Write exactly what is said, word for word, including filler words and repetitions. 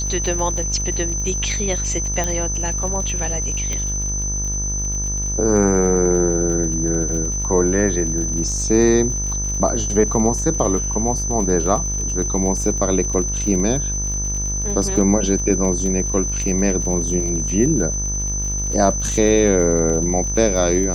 je te demande un petit peu de me décrire cette période-là, comment tu vas la décrire? Euh, le collège et le lycée. Bah, je vais commencer par le commencement déjà. Je vais commencer par l'école primaire. Parce que Mhm. moi, j'étais dans une école primaire dans une ville. Et après, euh, mon père a eu